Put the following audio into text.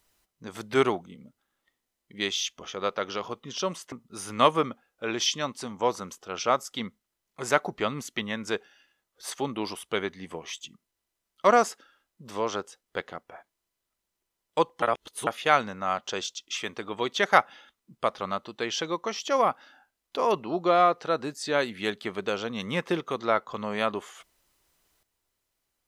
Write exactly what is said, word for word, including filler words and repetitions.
W drugim wieś posiada także ochotniczą z nowym, lśniącym wozem strażackim zakupionym z pieniędzy z Funduszu Sprawiedliwości oraz dworzec P K P. Odpraw parafialny na cześć świętego Wojciecha, patrona tutejszego kościoła, to długa tradycja i wielkie wydarzenie nie tylko dla konojadów